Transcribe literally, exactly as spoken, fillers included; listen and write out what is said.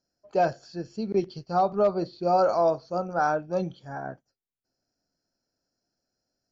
دسترسی به کتاب را بسیار آسان و ارزان کرد.